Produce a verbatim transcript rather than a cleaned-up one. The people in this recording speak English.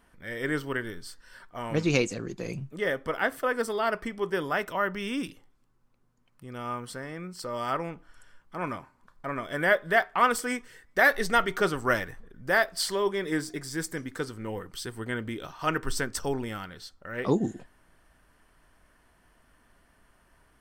It is what it is. Um, Reggie hates everything. Yeah, but I feel like there's a lot of people that like R B E. You know what I'm saying? So I don't, I don't know. I don't know. And that, that honestly, that is not because of Red. That slogan is existent because of Norbs, if we're going to be one hundred percent totally honest. All right? Oh.